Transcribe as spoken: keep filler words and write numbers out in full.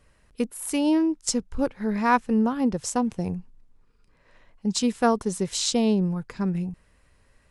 It seemed to put her half in mind of something, and she felt as if shame were coming.